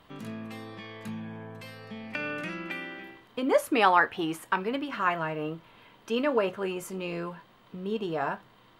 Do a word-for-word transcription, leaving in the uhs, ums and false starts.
In this mail art piece, I'm going to be highlighting Dina Wakley's new Media